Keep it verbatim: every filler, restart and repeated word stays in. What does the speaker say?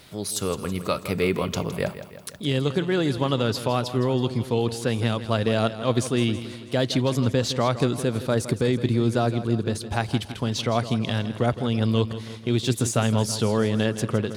falls to it when you've got Khabib on top of you. Yeah, look, it really is one of those fights. We were all looking forward to seeing how it played out. Obviously, Gaethje wasn't the best striker that's ever faced Khabib, but he was arguably the best package between striking and grappling. And look, it was just the same old story, and it's a credit